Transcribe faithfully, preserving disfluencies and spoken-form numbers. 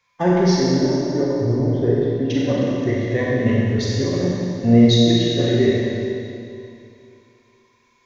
Anche se il Novio non usa esplicitamente il termine in questione, ne esplicita l'idea.